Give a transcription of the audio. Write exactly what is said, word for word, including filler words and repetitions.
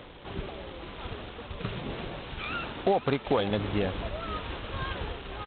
О, прикольно, где?